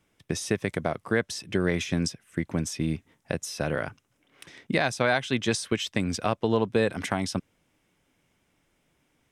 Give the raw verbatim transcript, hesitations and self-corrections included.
specific about grips, durations, frequency, et cetera. Yeah, so I actually just switched things up a little bit. I'm trying something